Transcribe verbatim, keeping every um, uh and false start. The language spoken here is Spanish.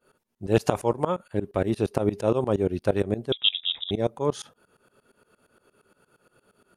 De esta forma, el país está habitado mayoritariamente por amoníacos.